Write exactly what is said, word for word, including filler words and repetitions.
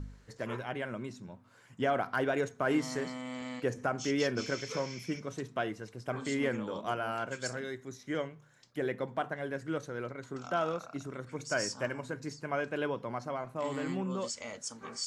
este año harían lo mismo. Y ahora hay varios países que están pidiendo, creo que son cinco o seis países, que están pidiendo a la red de radiodifusión que le compartan el desglose de los resultados, y su respuesta es: tenemos el sistema de televoto más avanzado del mundo